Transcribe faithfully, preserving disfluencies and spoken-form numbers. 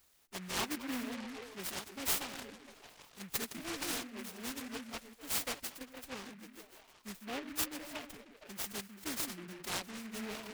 And Robert Newman was at my side and took my hand and led me up the steps to the front, with Martin in the pocket and stood facing the gathering below.